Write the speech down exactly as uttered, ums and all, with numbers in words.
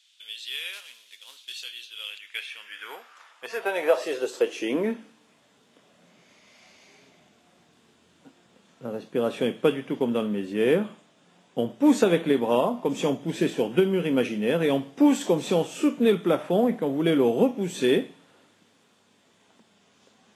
de Mézières, une des grandes spécialistes de la rééducation du dos. Et c'est un exercice de stretching. La respiration n'est pas du tout comme dans le Mézières. On pousse avec les bras, comme si on poussait sur deux murs imaginaires, et on pousse comme si on soutenait le plafond et qu'on voulait le repousser.